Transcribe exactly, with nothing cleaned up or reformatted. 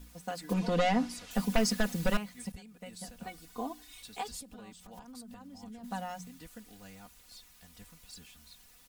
καταστάσεις κουλτουρές. Έχω πάει σε κάτι Μπρέχτ, σε κάτι τέτοια τραγικό. Έτσι και πρόσφατα να με βάλουν σε μια παράσταση